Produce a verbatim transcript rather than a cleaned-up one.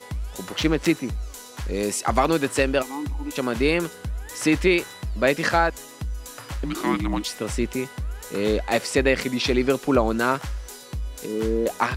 אנחנו פוגשים את סיטי, עברנו את דצמבר, עברנו את החודש המדהים, סיטי, בית אחד, בחרות למונצ'סטר סיטי, ההפסד היחידי של ליברפול העונה,